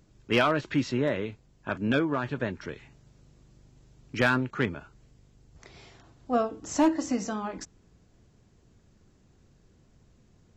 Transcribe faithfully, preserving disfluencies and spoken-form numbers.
The R S P C A have no right of entry. Jan Creamer. Well, circuses are